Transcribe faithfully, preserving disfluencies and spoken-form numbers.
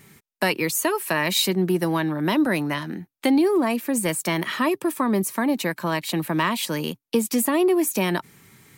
But your sofa shouldn't be the one remembering them. The new life-resistant, high-performance furniture collection from Ashley is designed to withstand